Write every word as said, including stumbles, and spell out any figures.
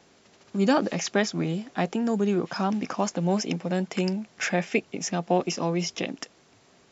without the expressway I think nobody will come because the most important thing traffic in Singapore is always jammed